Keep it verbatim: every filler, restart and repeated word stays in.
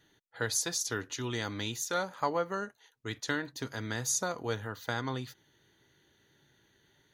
Her sister Julia Maesa, however, returned to Emesa with her family.